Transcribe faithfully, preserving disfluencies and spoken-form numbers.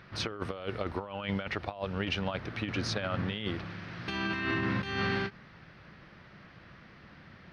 serve a, a growing metropolitan region like the Puget Sound need.